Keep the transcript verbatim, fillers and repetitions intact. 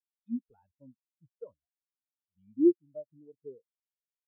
ഈ പ്ലാറ്റ്ഫോം ഇഷ്ടമല്ല. വീഡിയോസ് ഉണ്ടാക്കുന്നവർക്ക്